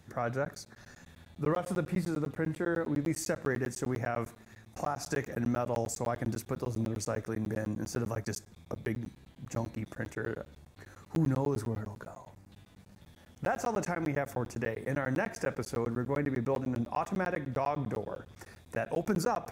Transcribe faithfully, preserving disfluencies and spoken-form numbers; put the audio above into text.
projects. The rest of the pieces of the printer, we at least separated so we have plastic and metal, so I can just put those in the recycling bin instead of like just a big junky printer. Who knows where it'll go? That's all the time we have for today. In our next episode, we're going to be building an automatic dog door that opens up